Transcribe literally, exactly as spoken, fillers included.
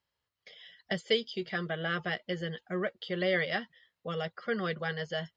A sea cucumber larva is an auricularia, while a crinoid one is a